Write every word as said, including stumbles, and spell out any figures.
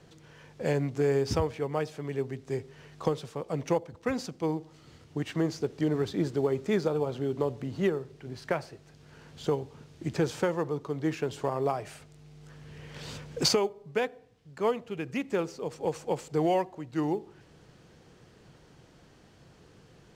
And uh, some of you are might familiar with the concept of anthropic principle, which means that the universe is the way it is, otherwise we would not be here to discuss it. So it has favorable conditions for our life. So back, going to the details of, of, of the work we do,